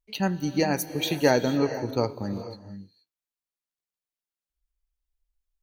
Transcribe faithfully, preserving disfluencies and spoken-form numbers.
کم دیگه از پشت گردن رو کوتاه کنید.